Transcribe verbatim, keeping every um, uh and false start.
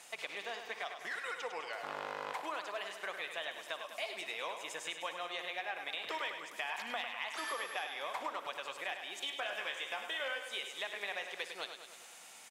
El camino está despejado. Bien hecho, Borga. Bueno, chavales, espero que les haya gustado el video. Si es así, pues no olvides regalarme tu me gusta, más tu comentario, uno pues esos gratis. Y para saber si están vivos, si es la primera vez que ves uno